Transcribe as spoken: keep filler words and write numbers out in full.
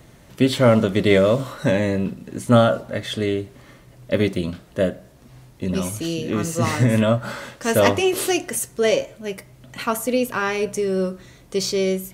feature on the video, and it's not actually everything that you know we see on vlogs. You know, because so, I think it's like split. Like how Suri's I do dishes,